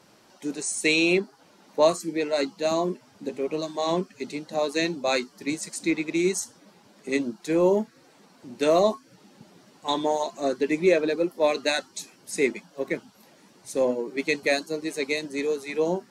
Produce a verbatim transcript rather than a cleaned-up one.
do the same. First we will write down the total amount eighteen thousand by three hundred sixty degrees into the amount, uh, the degree available for that saving. Okay, so we can cancel this again, zero zero